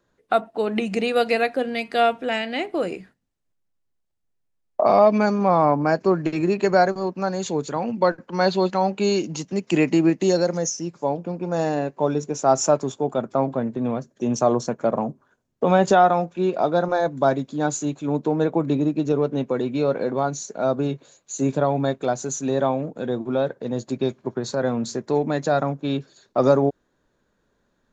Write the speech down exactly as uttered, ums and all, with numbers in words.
आपको डिग्री वगैरह करने का प्लान है कोई? आ, मैम आ, मैं तो डिग्री के बारे में उतना नहीं सोच रहा हूँ, बट मैं सोच रहा हूँ कि जितनी क्रिएटिविटी अगर मैं सीख पाऊँ, क्योंकि मैं कॉलेज के साथ साथ उसको करता हूँ, कंटिन्यूअस तीन सालों से कर रहा हूँ। तो मैं चाह रहा हूँ कि अगर मैं बारीकियाँ सीख लूँ तो मेरे को डिग्री की ज़रूरत नहीं पड़ेगी, और एडवांस अभी सीख रहा हूँ, मैं क्लासेस ले रहा हूँ रेगुलर, एन एस डी के एक प्रोफेसर हैं उनसे, तो मैं चाह रहा हूँ कि अगर वो